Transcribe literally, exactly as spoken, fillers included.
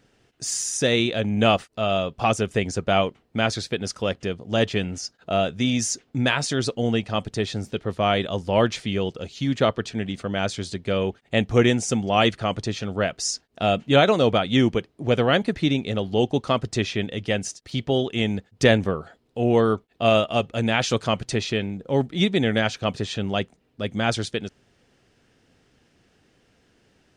say enough uh, positive things about Masters Fitness Collective, Legends, uh, these Masters-only competitions that provide a large field, a huge opportunity for Masters to go and put in some live competition reps. Uh, you know, I don't know about you, but whether I'm competing in a local competition against people in Denver or uh, a, a national competition or even international competition like like Masters Fitness